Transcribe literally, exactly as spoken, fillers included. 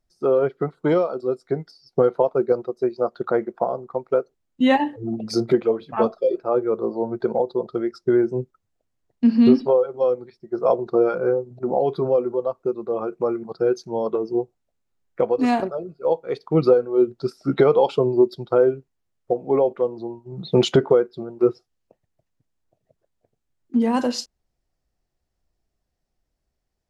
Äh, ich bin früher, also als Kind, ist mein Vater gern tatsächlich nach Türkei gefahren, komplett. Ja. Dann sind wir, glaube ich, über Wow. drei Tage oder so mit dem Auto unterwegs gewesen. Das Mhm. war immer ein richtiges Abenteuer. Äh, im Auto mal übernachtet oder halt mal im Hotelzimmer oder so. Aber das kann Ja. eigentlich auch echt cool sein, weil das gehört auch schon so zum Teil vom Urlaub dann so, ein- so ein Stück weit zumindest. Ja, das